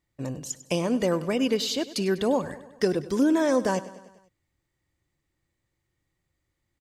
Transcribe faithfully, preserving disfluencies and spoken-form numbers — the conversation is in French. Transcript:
And they're ready to ship to your door. Go to Blue Nile dot com.